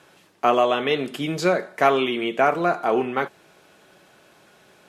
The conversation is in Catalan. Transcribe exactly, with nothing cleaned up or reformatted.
A l'element quinze cal limitar-la a un màxim